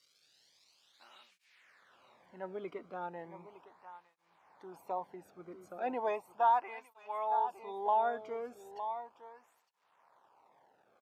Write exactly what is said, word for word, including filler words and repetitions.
And I really get down and do selfies with it. So anyways, that is the world's largest